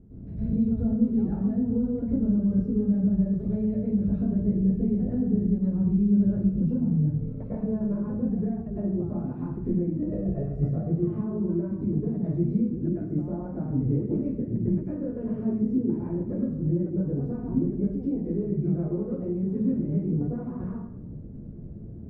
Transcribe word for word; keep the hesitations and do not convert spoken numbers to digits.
لقانون الأعمال وكتبها مراسلنا ماهر صغير أين تحدث إلى السيد آزر زين العابدين رئيس الجمعية. احنا مع مبدأ المصالحة في ميدان الاقتصاد، نحاول نعطي دفع جديد للاقتصاد العالمي بقدر ما نحن حريصين على التمسك بهذه المبدأ المصالحة، متمسكين كذلك بدورنا أن ينسجم هذه المصالحة